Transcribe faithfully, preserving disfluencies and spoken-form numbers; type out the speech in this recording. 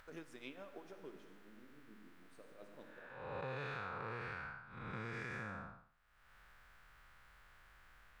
resenha hoje à noite. Não se atrasa não, tá?